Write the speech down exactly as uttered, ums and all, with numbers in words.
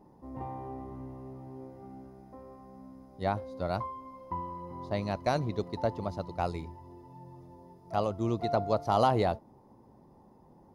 Ya, saudara, saya ingatkan hidup kita cuma satu kali. Kalau dulu kita buat salah ya